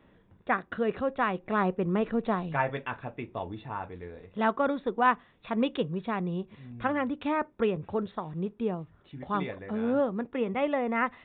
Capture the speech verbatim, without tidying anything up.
จากเคยเข้าใจกลายเป็นไม่เข้าใจกลายเป็นอคติต่อวิชาไปเลยแล้วก็รู้สึกว่าฉันไม่เก่งวิชานี้ทั้งๆที่แค่เปลี่ยนคนสอนนิดเดียวชีวิตเปลี่ยนเลยนะเออมันเปลี่ยนได้เลยนะ